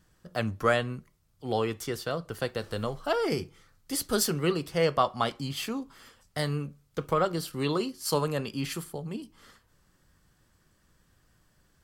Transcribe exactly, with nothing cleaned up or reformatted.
and brand loyalty as well. The fact that they know, hey, this person really care about my issue, and the product is really solving an issue for me.